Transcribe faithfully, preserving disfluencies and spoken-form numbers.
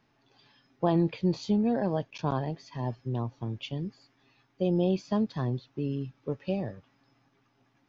When consumer electronics have malfunctions, they may sometimes be repaired.